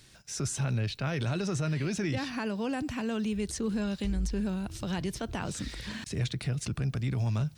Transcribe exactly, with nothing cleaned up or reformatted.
Susanne Steidl. Hallo Susanne, grüße dich. Ja, hallo Roland, hallo liebe Zuhörerinnen und Zuhörer von Radio zweitausend. Das erste Kerzel brennt bei dir daheim?